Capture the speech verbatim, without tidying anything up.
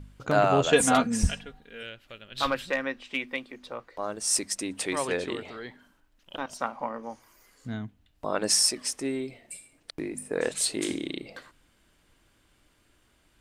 Come to bullshit mountain. I took uh, full damage. How much damage do you think you took? Minus sixty, two thirty. Probably two or three. That's not horrible. No. Minus sixty, two thirty.